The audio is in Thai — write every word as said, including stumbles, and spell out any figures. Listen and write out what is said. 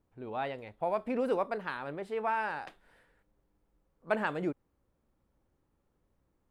หรือว่ายังไงเพราะว่าพี่รู้สึกว่าปัญหามันไม่ใช่ว่าปัญหามันอยู่